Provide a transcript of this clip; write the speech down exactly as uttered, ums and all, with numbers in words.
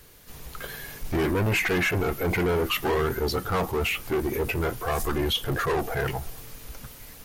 The administration of Internet Explorer is accomplished through the Internet Properties Control Panel.